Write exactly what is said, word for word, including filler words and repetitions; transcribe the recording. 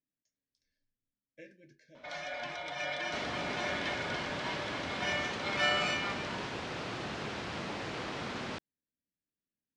Edward Kirk.